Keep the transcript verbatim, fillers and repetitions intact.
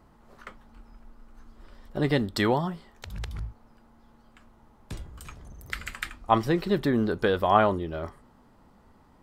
And again, do I? I'm thinking of doing a bit of iron, you know.